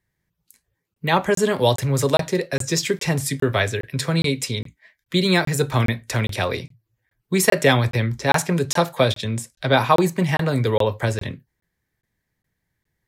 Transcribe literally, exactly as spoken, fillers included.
Now President Walton was elected as District ten Supervisor in twenty eighteen, beating out his opponent, Tony Kelly. We sat down with him to ask him the tough questions about how he's been handling the role of president.